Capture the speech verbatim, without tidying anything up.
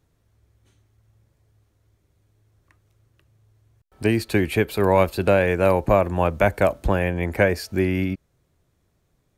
These two chips arrived today. They were part of my backup plan in case the